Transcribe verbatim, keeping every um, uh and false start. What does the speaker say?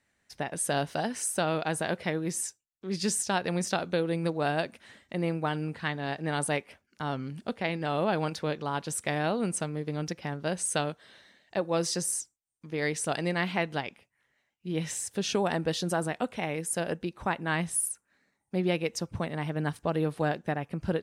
that surface. So I was like, okay, we we just start, then we start building the work, and then one kind of, and then I was like, um, okay, no, I want to work larger scale, and so I'm moving on to canvas. So it was just very slow. And then I had like, yes, for sure, ambitions. I was like, okay, so it'd be quite nice. Maybe I get to a point and I have enough body of work that I can put it